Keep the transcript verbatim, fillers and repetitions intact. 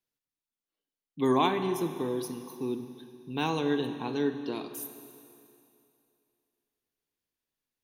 Varieties of birds include mallard and other ducks.